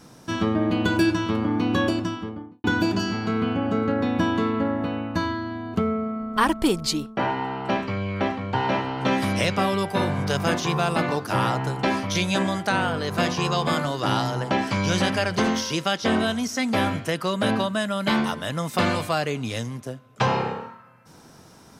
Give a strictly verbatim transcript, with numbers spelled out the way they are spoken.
Arpeggi. E Paolo Conte faceva l'avvocato, Cigno Montale faceva un manovale, Giuseppe Carducci faceva l'insegnante, come come non è, a me non fanno fare niente.